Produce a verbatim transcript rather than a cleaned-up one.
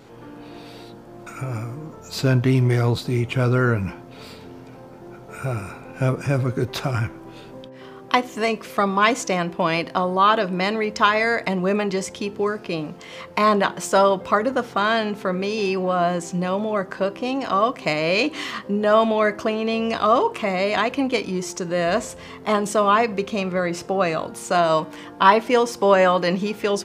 uh, send emails to each other and uh, have, have a good time. I think from my standpoint, a lot of men retire and women just keep working. And so part of the fun for me was no more cooking, okay. No more cleaning, okay, I can get used to this. And so I became very spoiled. So I feel spoiled and he feels